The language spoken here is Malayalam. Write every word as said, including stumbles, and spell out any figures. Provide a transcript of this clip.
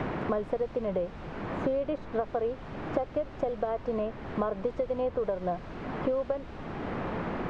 മത്സരത്തിനിടെ സ്വീഡിഷ് റഫറി ചക്കറ്റ് ചെൽബാറ്റിനെ മർദ്ദിച്ചതിനെ തുടർന്ന് ക്യൂബൻ